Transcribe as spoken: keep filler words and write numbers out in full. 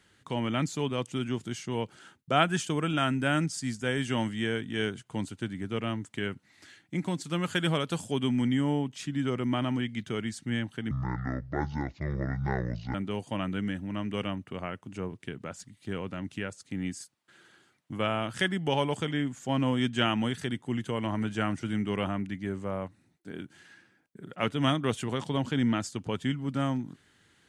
کاملا سولد اوت شده جفتش شو. بعدش دوباره لندن سیزده ژانویه یه کنسرت دیگه دارم که این کنسرت هم خیلی حالت خودمونی و چیلی داره. منم و یه گیتاریست میام خیلی ملو، بعضی وقتا هم نوازنده و خواننده مهمونم دارم تو هر کجا که بس که آدم کی هست کی نیست و خیلی باحال و خیلی فان و یه جمعای خیلی کلی تا حالا همه جمع شدیم دور هم دیگه. و البته من راستش بخوای خودم خیلی مست و پاتیل بودم